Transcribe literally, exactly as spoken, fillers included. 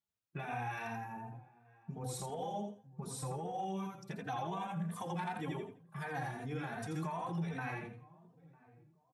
là một số một số trận đấu không áp dụng hay là như là chưa có công nghệ này